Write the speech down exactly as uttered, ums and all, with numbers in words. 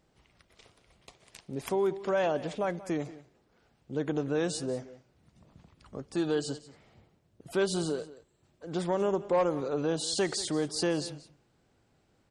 Before we pray, I'd just like to look at a verse there, or two verses. The first is just one little part of verse six where it says,